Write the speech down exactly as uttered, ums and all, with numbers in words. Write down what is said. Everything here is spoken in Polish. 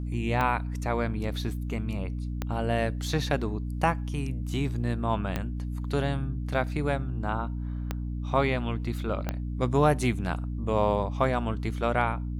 Ja chciałem je wszystkie mieć, ale przyszedł taki dziwny moment, w którym trafiłem na Hoję Multiflorę. Bo była dziwna, bo Hoja Multiflora